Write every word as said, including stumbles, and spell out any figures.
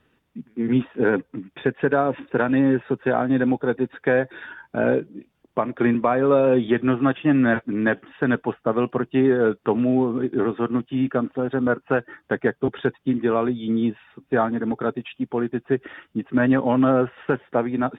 předseda strany sociálně demokratické pan Klingbeil jednoznačně ne, ne, se nepostavil proti tomu rozhodnutí kancléře Merze, tak jak to předtím dělali jiní sociálně demokratičtí politici. Nicméně on se staví na,